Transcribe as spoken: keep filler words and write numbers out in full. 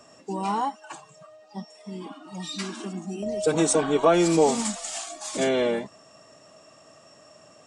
와,真係送喜，真係送喜翻譯喎，誒。